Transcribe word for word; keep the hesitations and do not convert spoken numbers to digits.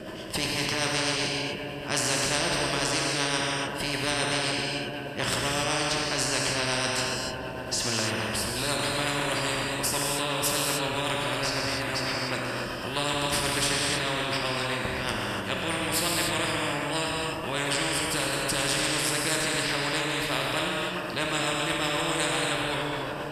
في كتاب الزكاة، وما زلنا في باب إخراج الزكاة. بسم الله بسم الله الرحمن الرحيم، وصلى الله وسلم وبارك على نبينا محمد. اللهم اغفر لشيخنا والحاضرين. يقول المصنف رحمه الله: ويجوز تأجيل الزكاة لحولين فأقل لما لما روي عن